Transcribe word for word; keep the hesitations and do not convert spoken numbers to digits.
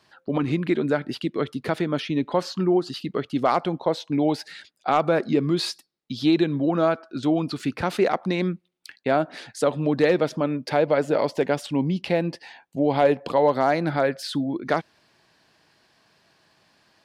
wo man hingeht und sagt, ich gebe euch die Kaffeemaschine kostenlos, ich gebe euch die Wartung kostenlos, aber ihr müsst jeden Monat so und so viel Kaffee abnehmen. Ja, ist auch ein Modell, was man teilweise aus der Gastronomie kennt, wo halt Brauereien halt zu Gast